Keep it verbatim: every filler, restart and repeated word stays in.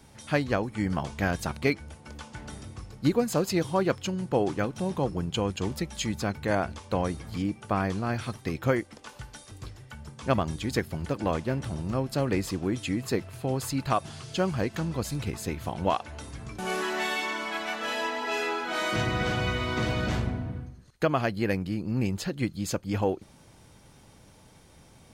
係有預謀嘅襲擊。以軍首次開入中部有多個援助組織駐紮嘅代爾拜拉克地區。歐盟主席馮德萊恩同歐洲理事會主席科斯塔將喺今個星期四訪華。今日係二零二五年七月二十二號。